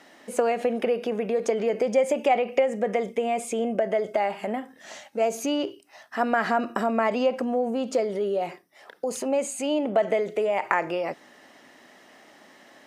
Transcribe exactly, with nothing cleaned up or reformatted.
सोएफिन क्रे की वीडियो चल रही होती है, जैसे कैरेक्टर्स बदलते हैं सीन बदलता है है ना, वैसी हम हम हमारी एक मूवी चल रही है उसमें सीन बदलते हैं आगे आगे।